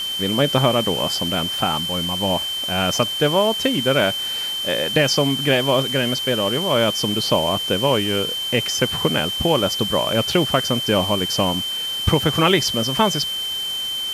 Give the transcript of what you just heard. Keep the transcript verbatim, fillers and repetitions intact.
vill man inte höra då som den fanboy man var. Eh, så att det var tidigare. Eh, det som grej, var, grejen med spelradio var ju att, som du sa, att det var ju exceptionellt påläst och bra. Jag tror faktiskt inte jag har liksom professionalismen som fanns i